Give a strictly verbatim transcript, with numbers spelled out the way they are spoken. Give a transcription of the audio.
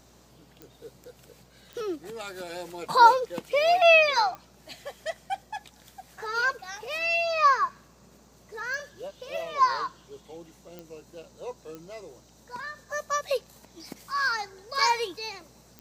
You're not gonna have much Come luck here! Come here! Come yep, here! Right. Just hold your fans like that. Oh, there's another one. Come, puppy! Oh, I love them!